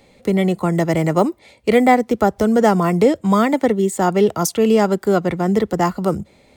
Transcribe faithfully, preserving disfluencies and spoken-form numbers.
பின்னணி கொண்டவர் எனவும் இரண்டாயிரத்தி பத்தொன்பதாம் ஆண்டு மாணவர் வீசாவில் ஆஸ்திரேலியாவுக்கு அவர் வந்திருப்பதாகவும்